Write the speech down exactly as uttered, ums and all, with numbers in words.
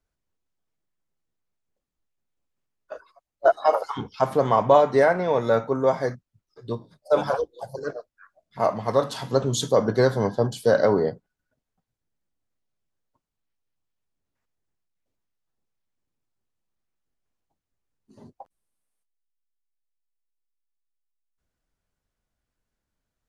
حفلة حفلة مع بعض يعني، ولا كل واحد لوحده؟ بس أنا ما حضرتش حفلات ما حضرتش حفلات موسيقى قبل كده، فما فهمش فيها قوي يعني.